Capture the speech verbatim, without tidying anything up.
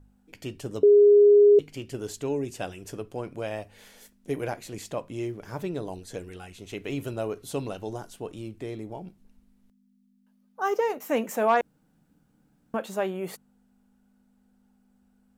addicted to the addicted to the storytelling to the point where it would actually stop you having a long-term relationship, even though at some level that's what you dearly want? I don't think so. I, as much as I used to,